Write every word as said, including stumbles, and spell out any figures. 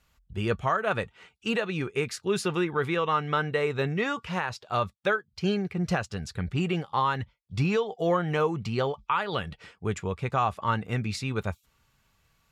Be a part of it. E W exclusively revealed on Monday the new cast of thirteen contestants competing on Deal or No Deal Island, which will kick off on N B C with a